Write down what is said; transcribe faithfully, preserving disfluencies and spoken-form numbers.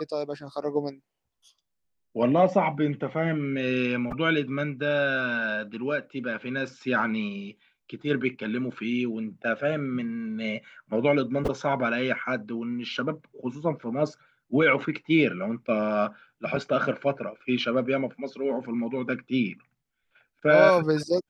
طيب عشان اخرجه منه؟ والله يا صاحبي انت فاهم آه، موضوع الادمان ده دلوقتي بقى في ناس يعني كتير بيتكلموا فيه، وانت فاهم ان آه، موضوع الادمان ده صعب على اي حد، وان الشباب خصوصا في مصر وقعوا فيه كتير. لو انت لاحظت اخر فترة في شباب ياما في مصر وقعوا في الموضوع ده كتير. ف اه بالذات